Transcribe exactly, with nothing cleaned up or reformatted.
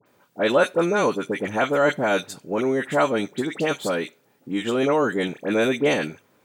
I let them know that they can have their iPads when we are traveling to the campsite, usually in Oregon, and then again